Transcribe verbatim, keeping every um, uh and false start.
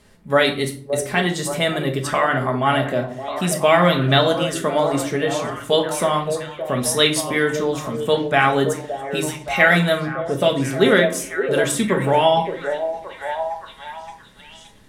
right? It's, it's kind of just him and a guitar and a harmonica. He's borrowing melodies from all these traditional folk songs, from slave spirituals, from folk ballads. He's pairing them with all these lyrics that are super raw.